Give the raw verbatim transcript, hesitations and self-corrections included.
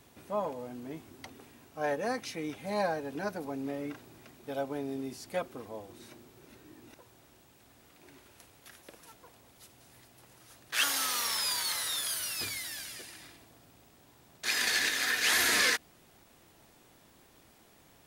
following me, I had actually had another one made that I went in these scupper holes.